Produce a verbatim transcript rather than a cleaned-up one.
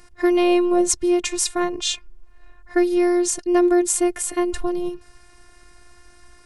Her name was Beatrice French. Her years numbered six and twenty.